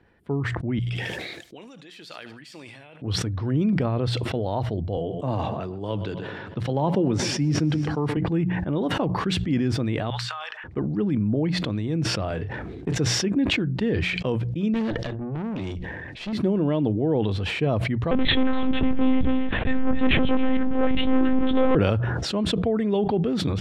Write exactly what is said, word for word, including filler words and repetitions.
First week. One of the dishes I recently had was the Green Goddess falafel bowl. Oh, I loved it. The falafel was seasoned perfectly, and I love how crispy it is on the outside, but really moist on the inside. It's a signature dish of Einat Admony. She's known around the world as a chef. You probably seen her on T V. Florida, so I'm supporting local business.